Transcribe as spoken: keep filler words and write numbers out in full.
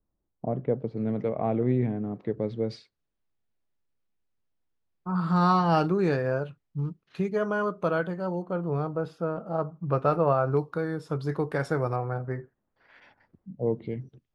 और क्या पसंद है? मतलब आलू ही है ना आपके पास बस? हाँ आलू ही है यार। हम्म, ठीक है मैं पराठे का वो कर दूंगा, बस अ, आप बता दो आलू के सब्जी को कैसे बनाऊं मैं अभी। ओके।